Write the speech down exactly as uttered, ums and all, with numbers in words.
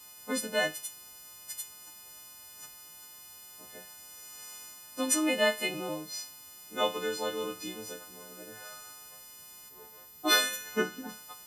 Where's the bed? Okay. Don't tell me that thing moves. No, but there's like little demons that come over there.